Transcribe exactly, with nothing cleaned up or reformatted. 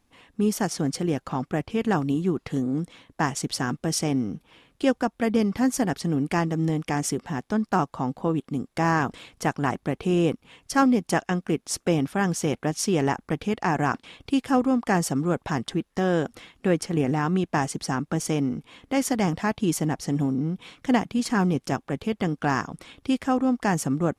มีสัดส่วนเฉลี่ยของประเทศเหล่านี้อยู่ถึง แปดสิบสามเปอร์เซ็นต์ เกี่ยวกับประเด็นท่านสนับสนุนการดำเนินการสืบหาต้นตอของโควิด สิบเก้า จากหลายประเทศชาวเน็ตจากอังกฤษสเปนฝรั่งเศสรัสเซียและประเทศอาหรับที่เข้าร่วมการสำรวจผ่าน Twitter โดยเฉลี่ยแล้วมี แปดสิบสามเปอร์เซ็นต์ ได้แสดงท่าทีสนับสนุนขณะที่ชาวเน็ตจากประเทศดังกล่าวที่เข้าร่วมการสำรวจ